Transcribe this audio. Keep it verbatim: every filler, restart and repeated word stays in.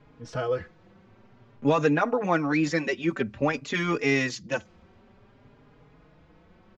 Yes, Tyler. Well, the number one reason that you could point to is the